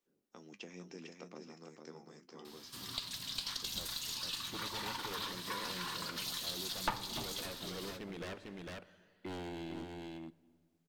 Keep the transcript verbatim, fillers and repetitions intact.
a mucha gente le está pasando en este momento algo así. Tú recuerdas que yo también tuve algo similar, similar, y